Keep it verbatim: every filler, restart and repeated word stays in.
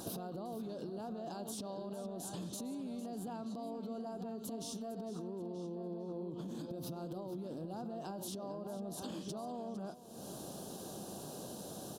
فدای لب عطشان سینه زنباد و لب تشنه بگو، به فدای لب عطشان جان